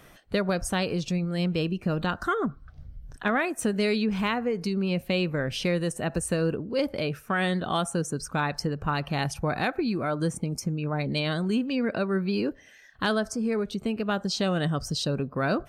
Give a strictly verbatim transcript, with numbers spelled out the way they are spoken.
Their website is dreamland baby co dot com. All right. So there you have it. Do me a favor. Share this episode with a friend. Also subscribe to the podcast wherever you are listening to me right now and leave me a review. I love to hear what you think about the show, and it helps the show to grow.